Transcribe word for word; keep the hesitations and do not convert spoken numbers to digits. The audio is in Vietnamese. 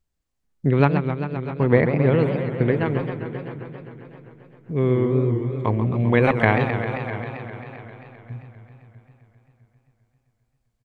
Nhiều răng, hồi bé không nhớ là từng đấy răng rồi. Ừ, khoảng mười lăm cái.